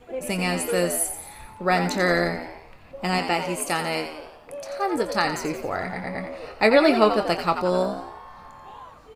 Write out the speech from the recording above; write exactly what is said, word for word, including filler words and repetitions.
Sing as this renter, and I bet he's done it tons of times before. I really hope that the couple